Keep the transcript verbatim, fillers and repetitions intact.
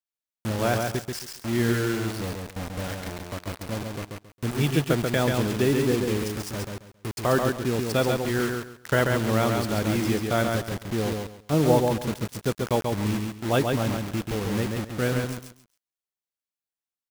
In the last six years of in Egypt, I'm challenged on a day-to-day basis. It's hard to feel settled here. Traveling around is not easy. At times I can feel unwelcome since it's difficult to meet like-minded people and make friends.